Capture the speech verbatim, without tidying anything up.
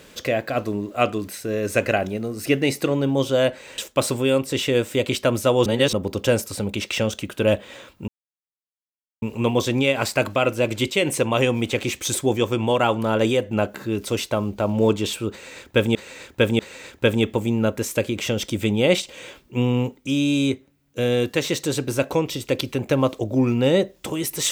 jak adult, adult zagranie. No, z jednej strony może wpasowujące się w jakieś tam założenia, no bo to często są jakieś książki, które no może nie aż tak bardzo jak dziecięce mają mieć jakiś przysłowiowy morał, no ale jednak coś tam ta młodzież pewnie, pewnie, pewnie powinna też z takiej książki wynieść. I też jeszcze, żeby zakończyć taki ten temat ogólny, to jest też